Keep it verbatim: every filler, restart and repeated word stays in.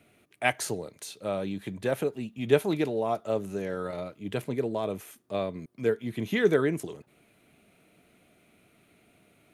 Excellent. Uh, you can definitely you definitely get a lot of their uh, you definitely get a lot of um, their you can hear their influence.